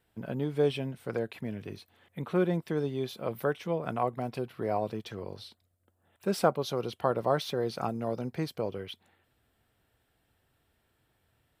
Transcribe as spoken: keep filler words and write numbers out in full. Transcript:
a new vision for their communities, including through the use of virtual and augmented reality tools. This episode is part of our series on Northern Peacebuilders.